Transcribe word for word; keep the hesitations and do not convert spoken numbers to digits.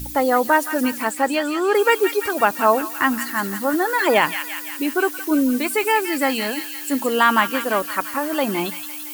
हाथायाव बासफोरनि थासारिया ओरैबायदि गिथाव बाथाव आं सानहरनोनो हाया। बेफोरो खुनबेसे गाज्रि जायो जोंखौ लामा गेजेराव थाबथा होलायनाय।